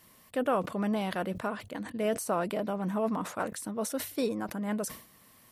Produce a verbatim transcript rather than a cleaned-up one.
dag promenerade i parken, ledsagad av en hovmarschalk som var så fin att han endast